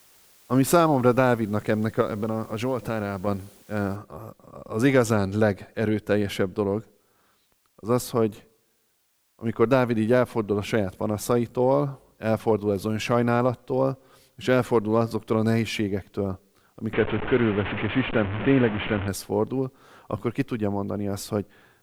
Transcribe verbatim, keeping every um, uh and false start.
Ami számomra Dávidnak ennek a, ebben a, a Zsoltárában az igazán legerőteljesebb dolog, az az, hogy amikor Dávid így elfordul a saját panaszaitól, elfordul az önsajnálattól, és elfordul azoktól a nehézségektől, amiket őt körülveszik, és Isten, tényleg Istenhez fordul, akkor ki tudja mondani azt, hogy